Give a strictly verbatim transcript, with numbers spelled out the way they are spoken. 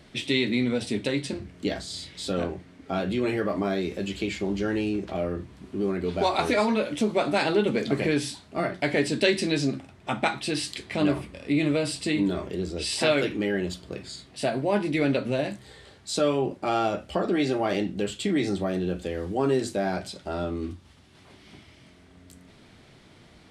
You study at the University of Dayton? Yes. So, uh, do you want to hear about my educational journey, or do we want to go back? Well, I think I want to talk about that a little bit, because... Okay. All right. Okay, so Dayton isn't a Baptist kind no. of university? No, it is a Catholic so, Marianist place. So, why did you end up there? So, uh, part of the reason why... And there's two reasons why I ended up there. One is that... Um,